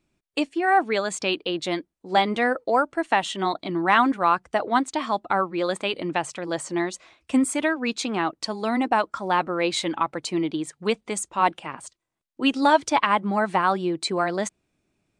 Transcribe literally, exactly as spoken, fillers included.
If you're a real estate agent, lender, or professional in Round Rock that wants to help our real estate investor listeners, consider reaching out to learn about collaboration opportunities with this podcast. We'd love to add more value to our listeners.